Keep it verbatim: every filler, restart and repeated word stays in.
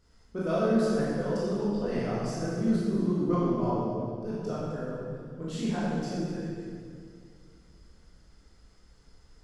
With others, I built a little playhouse and used Lulu Rubblebobble, the duck girl, when she had to take